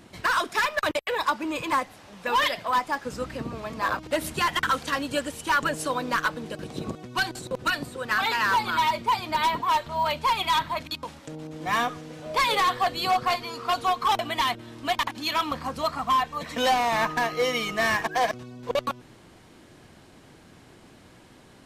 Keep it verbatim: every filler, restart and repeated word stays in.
Dan auta ne wanda irin abu ne ina zaune da kawata ka zo kai min wannan abu. Gaskiya dan auta ni je gaskiya ban so wannan abin da kake mu. Ban so ban so na gaya ma. Wai ta ina ya fado wai ta ina ka biyo. Na ta ina ka biyo kai ka zo kawai muna muna firan mu ka zo ka fado. La iri na.